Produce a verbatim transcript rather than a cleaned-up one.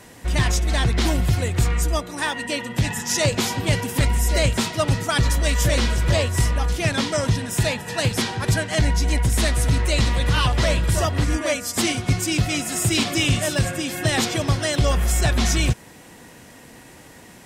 Couch straight out of Goon flicks. So Uncle Howie gave them kids a chase. We ran through fifty states, global projects, wave trading was base. Now can't emerge in a safe place. I turn energy into sensory data with high rates. W H T, your T Vs and C Ds. L S D flash, kill my landlord for seven G.